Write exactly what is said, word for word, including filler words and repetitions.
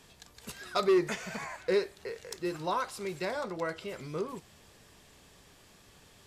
I mean, it, it it locks me down to where I can't move.